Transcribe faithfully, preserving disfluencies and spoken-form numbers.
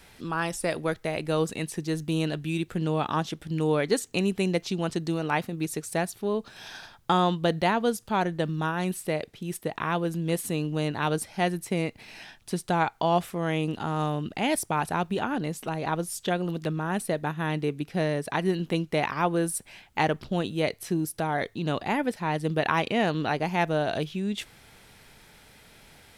mindset work that goes into just being a beautypreneur, entrepreneur, just anything that you want to do in life and be successful. Um, but that was part of the mindset piece that I was missing when I was hesitant to start offering um, ad spots. I'll be honest, like I was struggling with the mindset behind it because I didn't think that I was at a point yet to start, you know, advertising, but I am. Like I have a, a huge